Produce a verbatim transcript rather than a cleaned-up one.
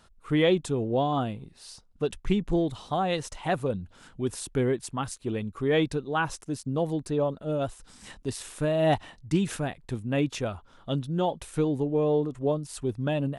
Creator wise, that peopled highest heaven with spirits masculine, create at last this novelty on earth, this fair defect of nature, and not fill the world at once with men and